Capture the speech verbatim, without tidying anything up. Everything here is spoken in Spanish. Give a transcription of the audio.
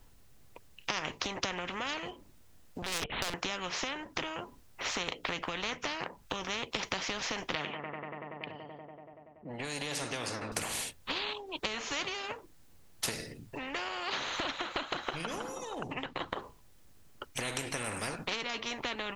A. Quinta Normal, B. Santiago Centro, C. Recoleta o D. Estación Central. Yo diría Santiago Centro. ¿En serio? Sí. No. No. ¿Era Quinta Normal? Era Quinta Normal.